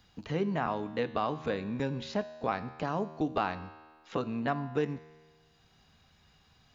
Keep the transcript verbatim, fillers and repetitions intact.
Thế nào để bảo vệ ngân sách quảng cáo của bạn? Phần năm bên